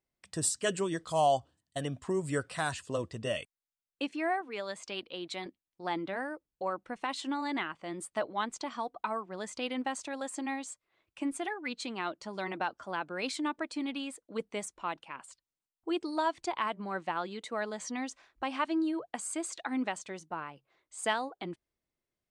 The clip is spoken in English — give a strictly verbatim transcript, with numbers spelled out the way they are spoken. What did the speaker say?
to schedule your call and improve your cash flow today. If you're a real estate agent, lender, or professional in Athens that wants to help our real estate investor listeners, consider reaching out to learn about collaboration opportunities with this podcast. We'd love to add more value to our listeners by having you assist our investors buy, sell, and